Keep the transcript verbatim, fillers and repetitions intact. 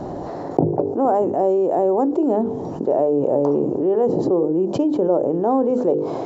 No, I I I one thing ah that I I realise also we change a lot and nowadays like